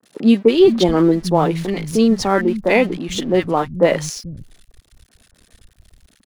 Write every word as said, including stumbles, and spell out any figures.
You be a gentleman's wife, and it seems hardly fair that you should live like this."